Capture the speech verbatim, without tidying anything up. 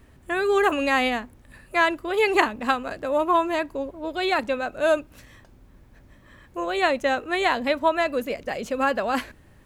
แล้วกูทำไงอ่ะงานกูยังอยากทำอ่ะแต่ว่าพ่อแม่กูกูก็อยากจะแบบเออกูก็อยากจะไม่อยากให้พ่อแม่กูเสียใจใช่ป่ะแต่ว่า